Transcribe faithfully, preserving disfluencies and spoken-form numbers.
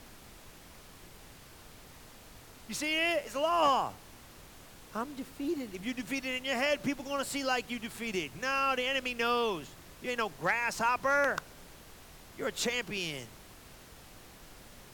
You see it? It's law. I'm defeated. If you defeated in your head, people are going to see like you defeated. No, the enemy knows. You ain't no grasshopper. You're a champion.